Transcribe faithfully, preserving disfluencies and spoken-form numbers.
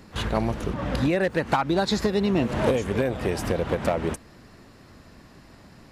Și cam atât. E repetabil acest eveniment? Evident că este repetabil.